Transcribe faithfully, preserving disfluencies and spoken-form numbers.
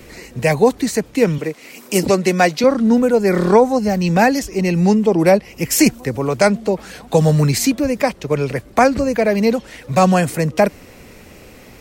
de agosto y septiembre es donde mayor número de robos de animales en el mundo rural existe. Por lo tanto, como municipio de Castro, con el respaldo de Carabineros, vamos a enfrentar